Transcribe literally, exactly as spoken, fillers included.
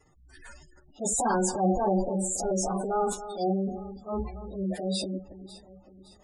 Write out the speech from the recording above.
His sons were benefits of love and hope in creation.